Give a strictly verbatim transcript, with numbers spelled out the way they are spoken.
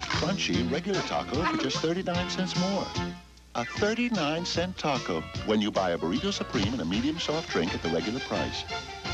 Crunchy regular taco for just thirty-nine cents more. A thirty-nine cent taco when you buy a Burrito Supreme and a medium soft drink at the regular price.